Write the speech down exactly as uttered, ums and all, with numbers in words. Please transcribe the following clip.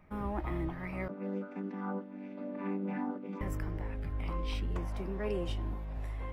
and her hair has come back and she is doing radiation.